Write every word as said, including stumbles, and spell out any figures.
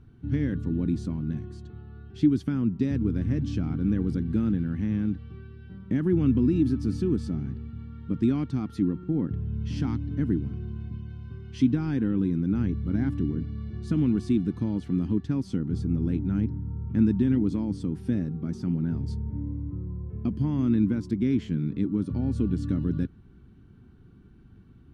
prepared for what he saw next. She was found dead with a headshot and there was a gun in her hand. Everyone believes it's a suicide, but the autopsy report shocked everyone. She died early in the night, but afterward, someone received the calls from the hotel service in the late night, and the dinner was also fed by someone else. Upon investigation, it was also discovered that